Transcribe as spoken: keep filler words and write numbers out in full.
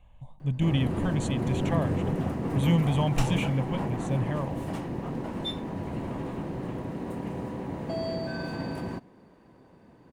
the duty of courtesy discharged, resumed his own position of witness and herald.